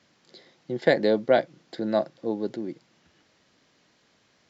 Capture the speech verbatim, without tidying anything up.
in fact they were bribed to not overdo it